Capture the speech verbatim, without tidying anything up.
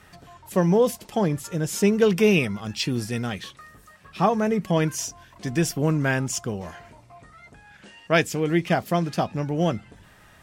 for most points in a single game on Tuesday night. How many points did this one man score? Right, so we'll recap from the top. Number one,